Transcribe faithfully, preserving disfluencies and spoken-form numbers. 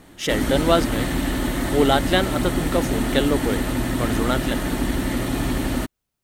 Shelton वाज न्हय? मोलांतल्यान आतां तुमकां फोन केल्लो पळय, पणजुणांतल्यान.